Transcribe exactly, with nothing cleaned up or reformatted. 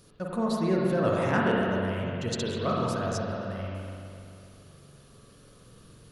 Of course, the old fellow had another name, just as Ruggles has another name.